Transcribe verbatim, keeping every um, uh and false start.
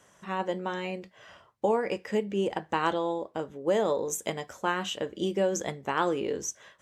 have in mind, or it could be a battle of wills and a clash of egos and values